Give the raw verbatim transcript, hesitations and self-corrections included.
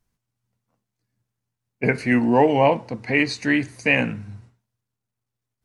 If you roll out the pastry thin.